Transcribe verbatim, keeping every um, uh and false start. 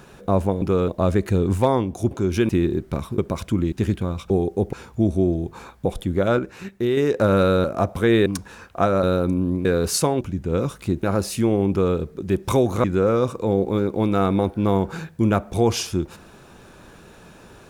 avant de, avec vingt groupes que j'étais par, par tous les territoires au, au, au Portugal. Et euh, après, euh, cent leaders, qui est une génération de, des programmes leaders, on, on a maintenant une approche